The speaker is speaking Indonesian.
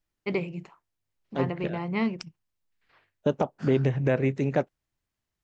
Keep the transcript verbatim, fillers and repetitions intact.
Ya deh gitu. Nggak ada Agak bedanya gitu. tetap beda dari tingkat